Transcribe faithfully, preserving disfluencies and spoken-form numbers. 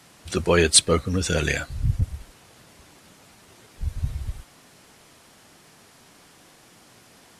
the boy had spoken with earlier.